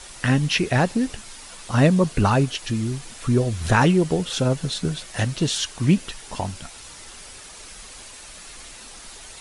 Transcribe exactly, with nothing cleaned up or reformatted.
And she added, "I am obliged to you for your valuable services and discreet conduct."